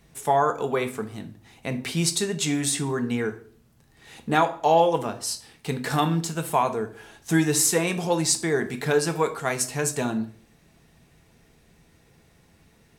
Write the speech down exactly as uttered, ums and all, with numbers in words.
far away from him, and peace to the Jews who were near. Now all of us can come to the Father through the same Holy Spirit because of what Christ has done.